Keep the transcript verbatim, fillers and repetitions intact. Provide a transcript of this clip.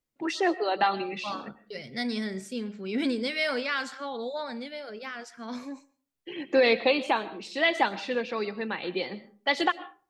不适合当零食。对，那你很幸福，因为你那边有亚超，我都忘了你那边有亚超。对，可以想实在想吃的时候也会买一点，但是大